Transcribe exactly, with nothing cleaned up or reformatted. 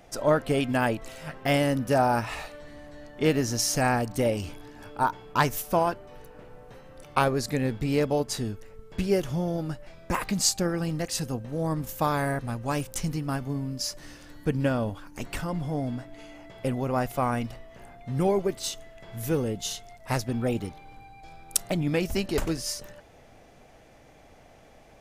It's arcade night, and uh, it is a sad day. I, I thought I was going to be able to be at home, back in Sterling, next to the warm fire, my wife tending my wounds. But no, I come home, and what do I find? Norwich Village has been raided. And you may think it was